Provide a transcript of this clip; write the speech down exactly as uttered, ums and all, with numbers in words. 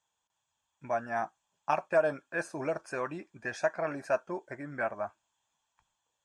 Baina, artearen ez ulertze hori desakralizatu egin behar da.